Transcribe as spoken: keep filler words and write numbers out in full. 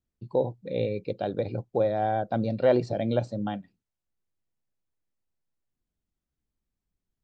eh, que tal vez los pueda también realizar en la semana.